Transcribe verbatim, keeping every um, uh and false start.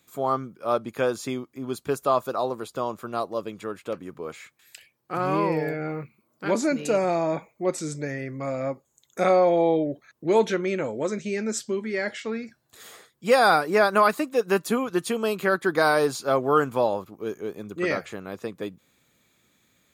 for him uh, because he, he was pissed off at Oliver Stone for not loving George W. Bush. Oh, yeah. Wasn't, uh, what's his name? Uh, oh, Will Jamino. Wasn't he in this movie, actually? Yeah, yeah. No, I think that the two the two main character guys uh, were involved w- in the production. Yeah. I think they